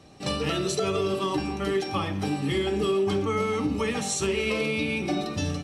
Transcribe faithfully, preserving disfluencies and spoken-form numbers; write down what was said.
And the smell of Uncle Perry's pipe and hearing the whippoorwill sing.